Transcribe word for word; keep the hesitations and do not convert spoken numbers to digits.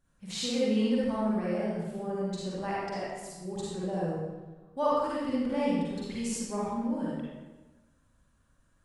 If she had leaned upon a rail and fallen into the black depths of water below, what could have been blamed but a piece of rotten wood?